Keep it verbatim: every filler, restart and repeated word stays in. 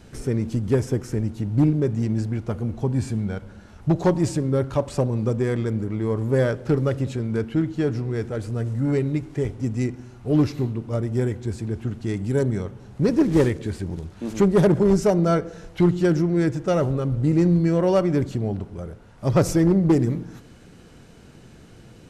seksen iki G seksen iki bilmediğimiz bir takım kod isimler, bu kod isimler kapsamında değerlendiriliyor ve tırnak içinde Türkiye Cumhuriyeti açısından güvenlik tehdidi oluşturdukları gerekçesiyle Türkiye'ye giremiyor. Nedir gerekçesi bunun? Hı hı. Çünkü yani bu insanlar Türkiye Cumhuriyeti tarafından bilinmiyor olabilir kim oldukları. Ama senin benim